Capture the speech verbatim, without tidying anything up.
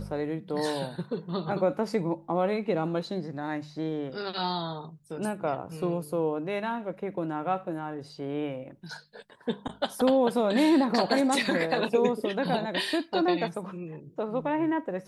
されると、なんか私ご、あ悪いけどあんまり信じてないし、ああ、そうですね。なんか、うそうん。そう。で、なんか結構長くなるし、そうそうね、なんかわかかりまかっちゃうからね。す。そうそう。だからなんかすっとわかります。なんかそこ、うん。そうそこら辺にうん。なったら